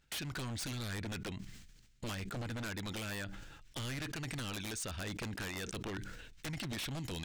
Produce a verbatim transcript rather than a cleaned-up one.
Councillor ആയിരുന്നിട്ടും മയക്കുമരുന്നിന് അടിമകളായ ആയിരക്കണക്കിന് ആളുകളെ സഹായിക്കാൻ കഴിയാത്തപ്പോൾ എനിക്ക് വിഷമം തോന്നി.